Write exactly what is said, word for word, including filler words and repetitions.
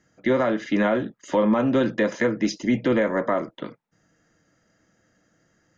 al final, formando el tercer distrito de reparto.